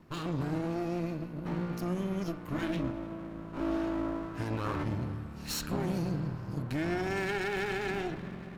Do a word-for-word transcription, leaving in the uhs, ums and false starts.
I lean through the grate and I scream again.